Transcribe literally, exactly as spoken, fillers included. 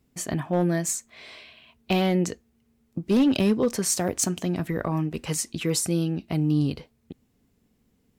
and wholeness, and being able to start something of your own because you're seeing a need.